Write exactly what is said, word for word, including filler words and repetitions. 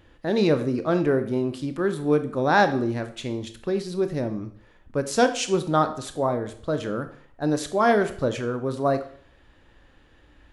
Any of the under-gamekeepers would gladly have changed places with him, but such was not the squire's pleasure, and the squire's pleasure was like